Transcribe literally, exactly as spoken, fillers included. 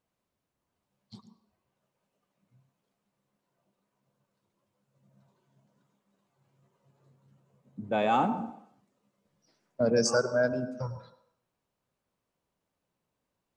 दयान? अरे सर मैं नहीं था।